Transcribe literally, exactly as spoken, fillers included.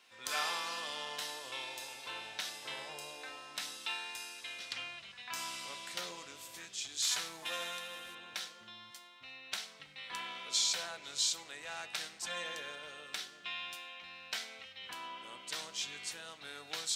A coat that fits you so well, a sadness only I can tell. Now don't you tell me what's